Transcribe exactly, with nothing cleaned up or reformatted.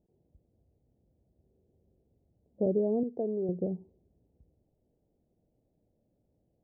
вариант омега